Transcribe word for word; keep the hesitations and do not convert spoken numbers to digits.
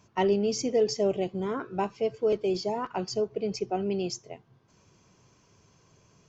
A l'inici del seu regnar va fer fuetejar al seu principal ministre.